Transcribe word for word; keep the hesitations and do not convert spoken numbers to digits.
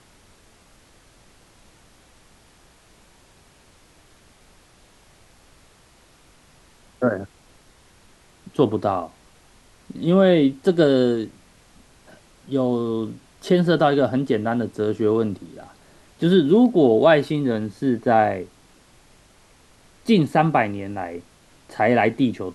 对，做不到，因为这个有牵涉到一个很简单的哲学问题啦，就是如果外星人是在近三百年来才来地球